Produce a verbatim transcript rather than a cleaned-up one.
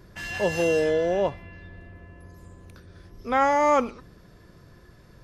โอ้โหนั่น